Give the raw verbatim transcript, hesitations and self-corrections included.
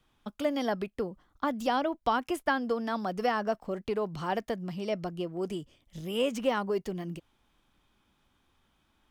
ಮಕ್ಳನ್ನೆಲ್ಲ ಬಿಟ್ಟು ಅದ್ಯಾರೋ ಪಾಕಿಸ್ತಾನ್ದೋನ್ನ ಮದ್ವೆ ಆಗಕ್ ಹೊರ್ಟಿರೋ ಭಾರತದ್ ಮಹಿಳೆ ಬಗ್ಗೆ ಓದಿ ರೇಜ್ಗೆ ಆಗೋಯ್ತು ನಂಗೆ.